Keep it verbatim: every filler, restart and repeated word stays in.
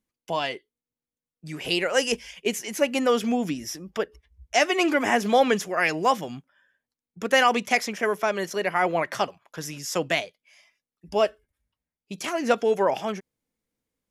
but you hate her. Like, it's it's like in those movies. But Evan Ingram has moments where I love him, but then I'll be texting Trevor five minutes later how I want to cut him because he's so bad. But he tallies up over one hundred